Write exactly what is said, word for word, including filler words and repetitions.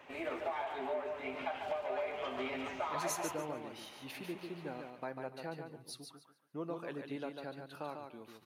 Es ist bedauerlich, wie viele Kinder beim Laternenumzug nur noch L E D-Laternen tragen dürfen.